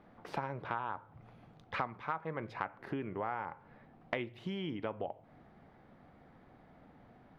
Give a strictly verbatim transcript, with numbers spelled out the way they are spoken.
สร้างภาพทำภาพให้มันชัดขึ้นว่าไอ้ที่เราบอก